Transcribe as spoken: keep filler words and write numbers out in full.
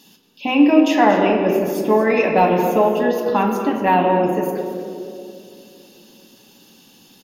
Tango Charlie was a story about a soldier's constant battle with his